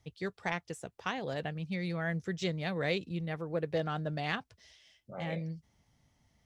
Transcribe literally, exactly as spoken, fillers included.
make your practice a pilot. I mean, here you are in Virginia, right? You never would have been on the map. Right. And